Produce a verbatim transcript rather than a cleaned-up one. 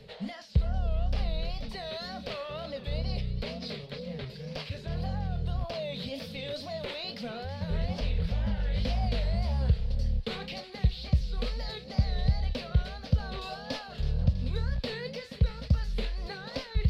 Now slow it down for me, baby. Slow it down, girl. Cause I love the way it feels when we grind. Yeah. Our connection's so magnetic on the floor. Nothing can stop us tonight.